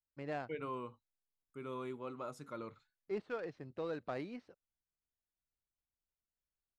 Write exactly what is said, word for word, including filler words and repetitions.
Mirá, pero, pero igual va- hace calor. ¿eso es en todo el país?